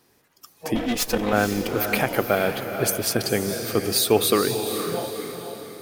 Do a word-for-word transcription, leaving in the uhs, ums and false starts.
The eastern land of Kakhabad is the setting for the sorcery.